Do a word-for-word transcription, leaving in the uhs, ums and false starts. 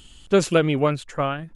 Just let me once try.